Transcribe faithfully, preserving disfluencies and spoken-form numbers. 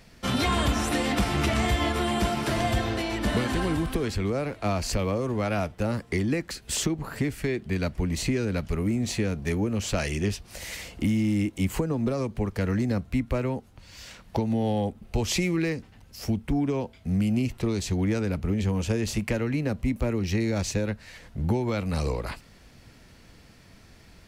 Bueno, tengo el gusto de saludar a Salvador Barata, el ex subjefe de la policía de la provincia de Buenos Aires, y, y fue nombrado por Carolina Píparo como posible futuro ministro de Seguridad de la provincia de Buenos Aires si Carolina Píparo llega a ser gobernadora.